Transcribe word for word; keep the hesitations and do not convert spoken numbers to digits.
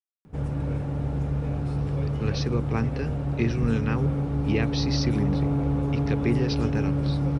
La seva planta és una nau i absis cilíndric, i capelles laterals.